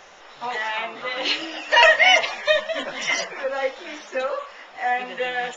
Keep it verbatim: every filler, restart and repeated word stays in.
and uh, I think so. And uh,